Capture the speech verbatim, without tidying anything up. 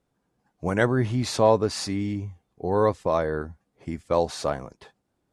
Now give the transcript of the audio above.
Whenever he saw the sea or a fire, he fell silent.